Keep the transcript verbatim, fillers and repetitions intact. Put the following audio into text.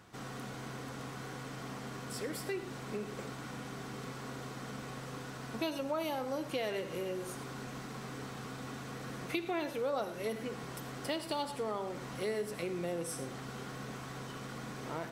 Seriously? Because the way I look at it is, people have to realize it, testosterone is a medicine.